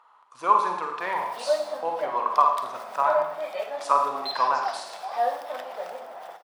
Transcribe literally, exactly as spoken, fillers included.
Those entertainers, popular up to that time, suddenly collapsed.